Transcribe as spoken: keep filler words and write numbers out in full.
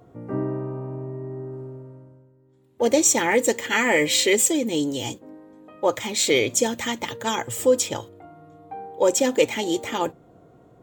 我的小儿子卡尔十岁那年，我开始教他打高尔夫球。我教给他一套